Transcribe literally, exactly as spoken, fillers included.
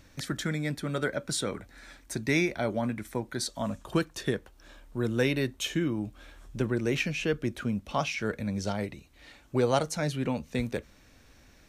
Thanks for tuning in to another episode. Today, I wanted to focus on a quick tip related to the relationship between posture and anxiety. We a lot of times we don't think that